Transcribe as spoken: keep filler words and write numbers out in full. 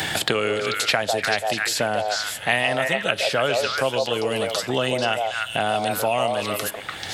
have to change their tactics, uh, and I think that shows that probably we're in a cleaner um, environment.